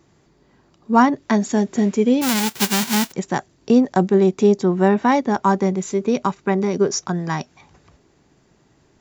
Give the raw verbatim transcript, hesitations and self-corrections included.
One uncertainty many people have is the inability to verify the authenticity of branded goods online.